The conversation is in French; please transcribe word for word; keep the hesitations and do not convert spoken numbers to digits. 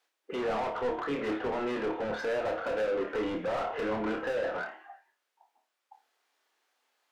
Il a entrepris des tournées de concerts à travers les Pays-Bas et l'Angleterre.